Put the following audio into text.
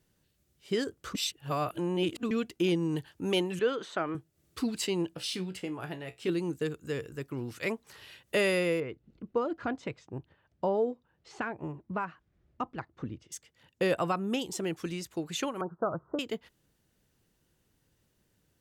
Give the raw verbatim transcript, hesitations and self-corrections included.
Hed Putin, men lød som Putin og shoot him, og han er killing the, the, the groove. Ikke? Øh, både konteksten og sangen var oplagt politisk, øh, og var ment som en politisk provokation, og man kan så også se det.